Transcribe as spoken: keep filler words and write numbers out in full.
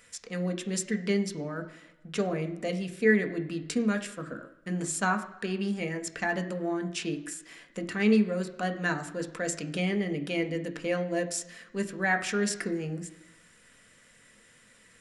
in which Mister Dinsmore joined that he feared it would be too much for her, and the soft baby hands patted the wan cheeks. The tiny rosebud mouth was pressed again and again to the pale lips with rapturous cooings.